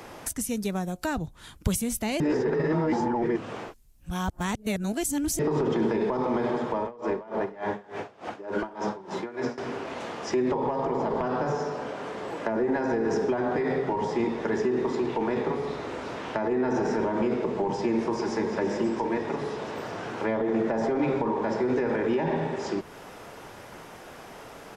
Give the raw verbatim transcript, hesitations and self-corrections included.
que se han llevado a cabo, pues esta es... Aparte, no ves, no sé. ochenta y cuatro metros cuadrados de barra ya, ya en malas condiciones, ciento cuatro zapatas, cadenas de desplante por trescientos cinco metros, cadenas de cerramiento por ciento sesenta y cinco metros, rehabilitación y colocación de herrería.